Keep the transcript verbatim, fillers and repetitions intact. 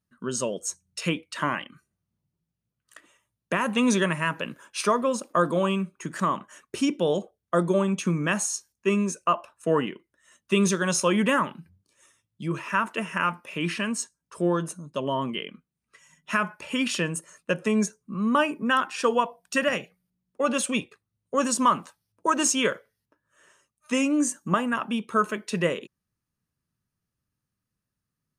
results take time. Bad things are going to happen. Struggles are going to come. People are going to mess things up for you. Things are going to slow you down. You have to have patience towards the long game. Have patience that things might not show up today, or this week, or this month, or this year. Things might not be perfect today.